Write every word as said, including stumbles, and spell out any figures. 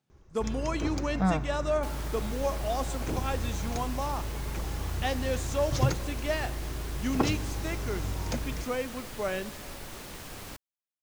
The more you win uh. together, the more awesome prizes you unlock. And there's so much to get. Unique stickers you can trade with friends,